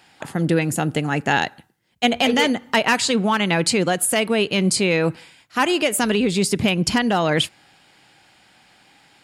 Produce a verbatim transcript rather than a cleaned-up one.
from doing something like that? And and I then did. I actually want to know too, let's segue into, how do you get somebody who's used to paying ten dollars